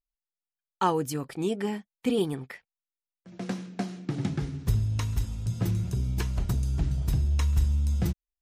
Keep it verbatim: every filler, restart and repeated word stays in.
Аудиокнига «Тренинг».